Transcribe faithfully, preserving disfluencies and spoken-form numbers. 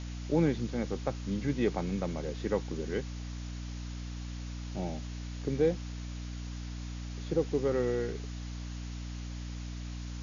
오늘 신청해서 딱 이 주 뒤에 받는단 말이야, 실업급여를. 어 근데 실업급여를